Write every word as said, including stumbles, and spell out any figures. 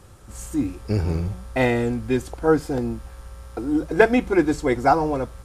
see. Mm-hmm. And this person, let me put it this way, because I don't want to